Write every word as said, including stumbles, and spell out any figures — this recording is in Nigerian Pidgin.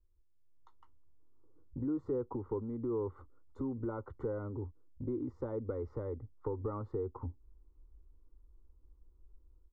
Blue circle for middle of two black triangle dey side by side for brown circle.